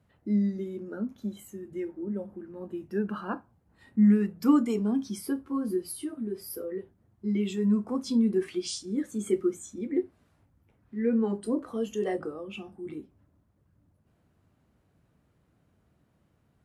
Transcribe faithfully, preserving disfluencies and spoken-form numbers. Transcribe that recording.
les mains qui se déroulent, l'enroulement des deux bras, le dos des mains qui se pose sur le sol, les genoux continuent de fléchir si c'est possible, le menton proche de la gorge enroulé.